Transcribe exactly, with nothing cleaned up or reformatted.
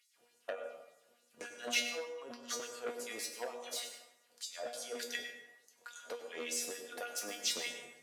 Начнем мы должны характеризовать те объекты, которые следует различные